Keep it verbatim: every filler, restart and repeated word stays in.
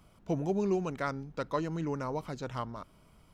ผมก็เพิ่งรู้เหมือนกันแต่ก็ยังไม่รู้นะว่าใครจะทำอ่ะ